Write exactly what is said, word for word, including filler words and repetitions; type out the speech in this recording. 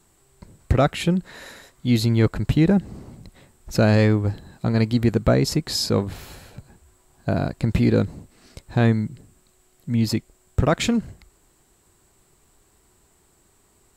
production using your computer. So I'm going to give you the basics of uh, computer home music production.